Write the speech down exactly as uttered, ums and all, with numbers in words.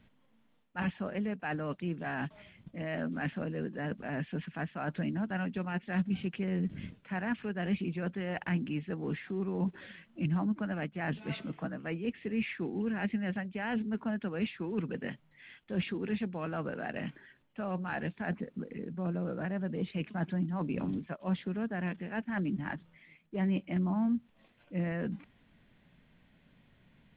مسائل بلاغی و مسائل در اساس فصاحت و اینا در اونجا مطرح میشه که طرف رو درش ایجاد انگیزه و شور و اینها میکنه و جذبش میکنه و یک سری شعور هست این اصلا جذب میکنه تا باید شعور بده، تا شعورش بالا ببره، تا معرفت بالا ببره و بهش حکمت و اینها بیاموزه. عاشورا در حقیقت همین هست. یعنی امام